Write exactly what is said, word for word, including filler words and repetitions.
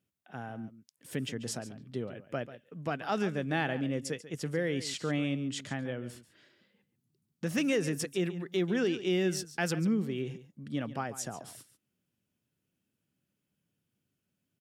um, Fincher decided to do it. But but other than that, I mean, it's a, it's a very strange kind of. The thing is, it's it it really is as a movie, you know, by itself.